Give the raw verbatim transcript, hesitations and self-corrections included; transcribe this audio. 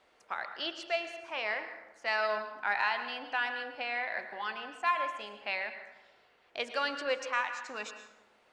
part. Each base pair, so our adenine-thymine pair or guanine-cytosine pair, is going to attach to a